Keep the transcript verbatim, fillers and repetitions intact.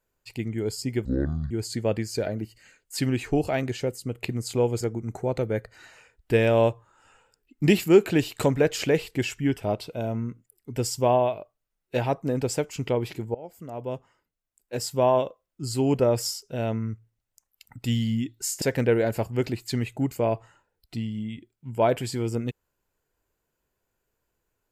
gegen U S C gewonnen. U S C war dieses Jahr eigentlich ziemlich hoch eingeschätzt mit Kedon Slovis, sehr guten Quarterback, der nicht wirklich komplett schlecht gespielt hat. Ähm, das war, er hat eine Interception, glaube ich, geworfen, aber es war so, dass ähm, die Secondary einfach wirklich ziemlich gut war. Die Wide Receiver sind nicht